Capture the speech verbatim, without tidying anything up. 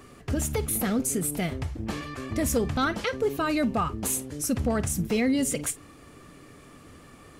acoustic sound system. The Sultan amplifier box supports various